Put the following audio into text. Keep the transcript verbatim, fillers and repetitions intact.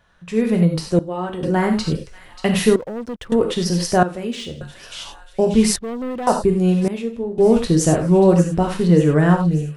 driven into the wild Atlantic and feel all the tortures of starvation, or be swallowed up in the immeasurable waters that roared and buffeted around me.